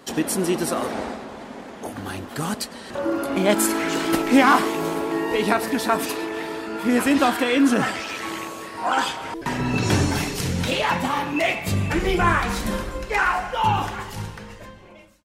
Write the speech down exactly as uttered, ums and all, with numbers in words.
Spitzen sieht es aus. Oh mein Gott. Jetzt. Ja, ich hab's geschafft. Wir sind auf der Insel. Her damit, wie war's? Ja, doch.